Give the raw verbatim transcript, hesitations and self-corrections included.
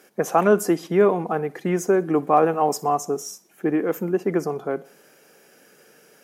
Es handelt sich hier um eine Krise globalen Ausmaßes für die öffentliche Gesundheit.